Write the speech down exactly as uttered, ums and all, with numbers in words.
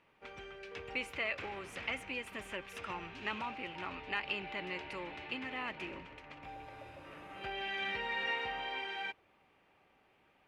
Vi ste uz S B S na srpskom, na mobilnom, na internetu i na radiju.